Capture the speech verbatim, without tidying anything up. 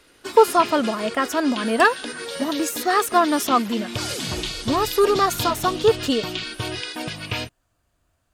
कस्तो सफल भएका छन् भनेर म विश्वास गर्न सक्दिनँ। म सुरुमा सशङ्कित थिएँ।